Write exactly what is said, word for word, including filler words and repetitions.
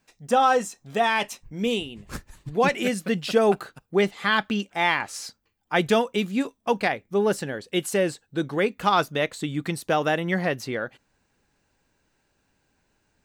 does that mean? What is the joke with happy ass? I don't, if you, okay, the listeners, it says the Great Cosmic, so you can spell that in your heads here.